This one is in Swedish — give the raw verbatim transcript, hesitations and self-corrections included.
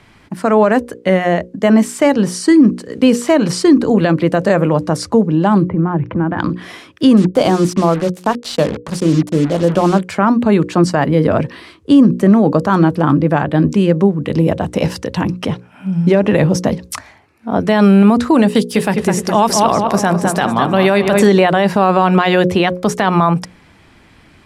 förra året. Eh, den är sällsynt, det är sällsynt olämpligt att överlåta skolan till marknaden. Inte ens Margaret Thatcher på sin tid eller Donald Trump har gjort som Sverige gör. Inte något annat land i världen. Det borde leda till eftertanke. Mm. Gör det det hos dig? Ja, den motionen fick ju faktiskt, faktiskt avslag på Centerstämman. Och jag är partiledare för att vara en majoritet på stämman.